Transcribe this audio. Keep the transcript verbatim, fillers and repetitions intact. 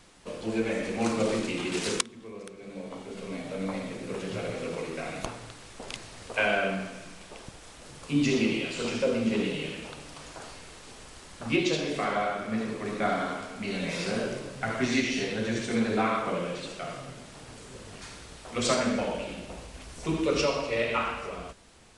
Ovviamente molto appetibile per tutti coloro che nel mondo in questo momento hanno in mente di progettare metropolitane. Eh, ingegneria, società di ingegneria. Dieci anni fa la metropolitana milanese acquisisce la gestione dell'acqua della città. Lo sanno in pochi. Tutto ciò che è acqua